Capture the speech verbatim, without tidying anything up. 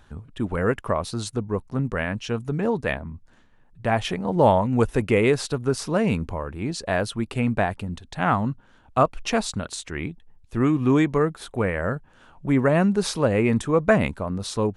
to where it crosses the Brooklyn branch of the Mill Dam, dashing along with the gayest of the sleighing parties as we came back into town, up Chestnut Street, through Louisburg Square. We ran the sleigh into a bank on the slope